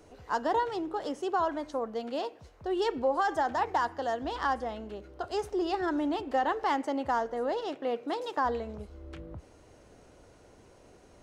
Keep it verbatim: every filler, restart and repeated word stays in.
अगर हम इनको इसी बाउल में छोड़ देंगे तो ये बहुत ज़्यादा डार्क कलर में आ जाएंगे, तो इसलिए हम इन्हें गरम पैन से निकालते हुए एक प्लेट में निकाल लेंगे।